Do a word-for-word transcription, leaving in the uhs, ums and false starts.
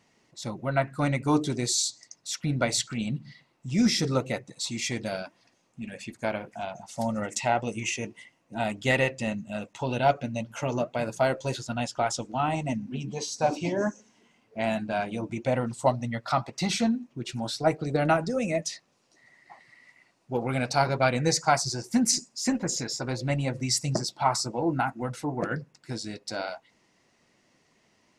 So we're not going to go through this screen by screen. You should look at this. You should, uh, you know, if you've got a, a phone or a tablet, you should uh, get it and uh, pull it up and then curl up by the fireplace with a nice glass of wine and read this stuff here. And uh, you'll be better informed than your competition, which most likely they're not doing it. What we're going to talk about in this class is a synthesis of as many of these things as possible, not word for word, because it uh,